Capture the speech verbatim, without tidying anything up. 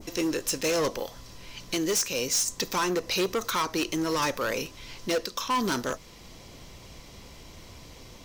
everything that's available. In this case, to find the paper copy in the library, note the call number